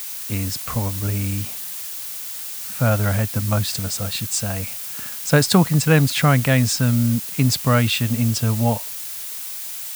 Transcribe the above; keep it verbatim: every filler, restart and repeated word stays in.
is probably further ahead than most of us, I should say. So it's talking to them to try and gain some inspiration into what